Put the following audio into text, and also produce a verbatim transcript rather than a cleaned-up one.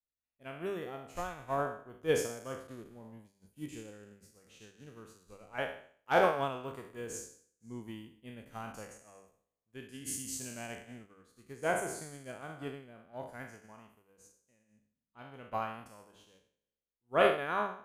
And I'm really, I'm trying hard with this, and I'd like to do it with more movies in the future that are in these like shared universes, but I, I don't want to look at this movie in the context of the D C cinematic universe, because that's assuming that I'm giving them all kinds of money for this, and I'm going to buy into all this shit. Right now,